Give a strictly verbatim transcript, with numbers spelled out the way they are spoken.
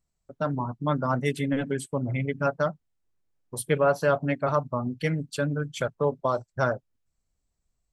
पता महात्मा गांधी जी ने तो इसको नहीं लिखा था। उसके बाद से आपने कहा बंकिम चंद्र चट्टोपाध्याय।